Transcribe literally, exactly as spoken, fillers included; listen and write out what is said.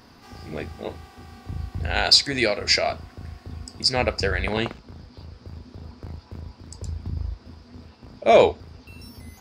I'm like, well, ah, screw the auto shot. He's not up there anyway. Oh.